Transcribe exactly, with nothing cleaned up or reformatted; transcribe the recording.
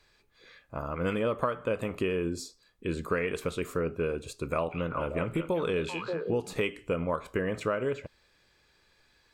Um, and then the other part that I think is is great, especially for the just development of young people, is we'll take the more experienced riders